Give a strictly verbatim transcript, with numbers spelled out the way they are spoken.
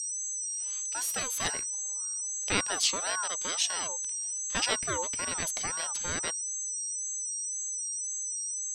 دوستان سلام. قبل از شروع مدیتیشن تشکر میکنم از کامنت های